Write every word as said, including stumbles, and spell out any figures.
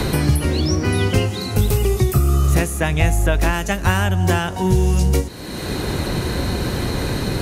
세상에서 가장 아름다운